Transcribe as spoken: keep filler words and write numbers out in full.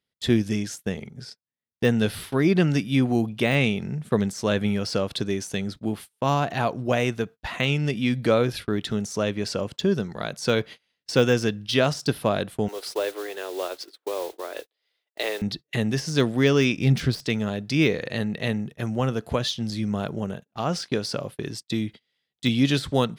to these things, then the freedom that you will gain from enslaving yourself to these things will far outweigh the pain that you go through to enslave yourself to them, right? So so there's a justified form of slavery in our lives as well, right? And and this is a really interesting idea. And and and one of the questions you might want to ask yourself is, do do you just want